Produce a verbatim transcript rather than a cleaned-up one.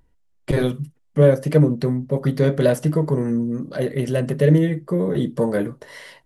que es prácticamente un poquito de plástico con un ai- aislante térmico y póngalo.